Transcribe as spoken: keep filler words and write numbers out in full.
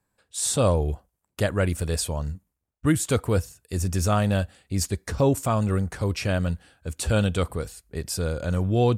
So, get ready for this one. Bruce Duckworth is a designer. He's the co-founder and co-chairman of Turner Duckworth. It's a, an award